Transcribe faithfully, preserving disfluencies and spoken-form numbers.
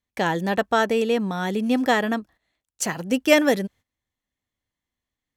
കാൽനടപ്പാതയിലെ മാലിന്യം കാരണം ഛർദ്ദിക്കാൻ വരുന്നു.